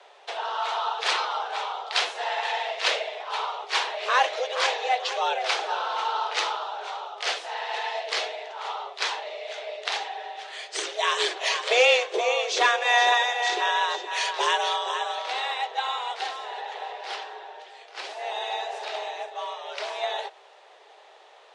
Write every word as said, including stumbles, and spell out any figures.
هر کدوم یک باره. سیاه بی پیشمه برای داغه مثل بانوی